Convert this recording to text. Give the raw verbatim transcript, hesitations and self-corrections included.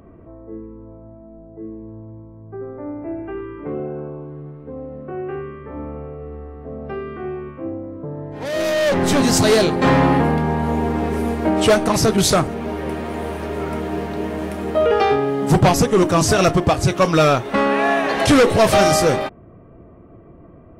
Dieu d'Israël, tu as un cancer du sein. Vous pensez que le cancer là peut partir comme la... Tu le crois, frère et soeur?